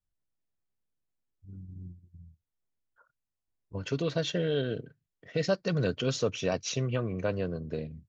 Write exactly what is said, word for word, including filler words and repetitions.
음, 뭐, 저도 사실 회사 때문에 어쩔 수 없이 아침형 인간이었는데,